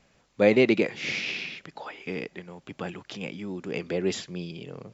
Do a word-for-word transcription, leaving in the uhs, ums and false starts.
by then they get shh be quiet you know people are looking at you don't embarrass me you know